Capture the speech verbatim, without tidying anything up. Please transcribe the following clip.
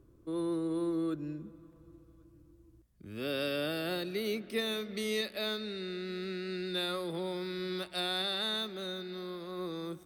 ذلك بأنهم آمنوا